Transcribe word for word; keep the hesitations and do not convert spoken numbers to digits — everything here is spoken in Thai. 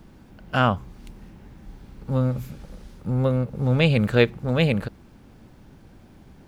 อ้าวมึงมึงมึงไม่เห็นเคยมึงไม่เห็น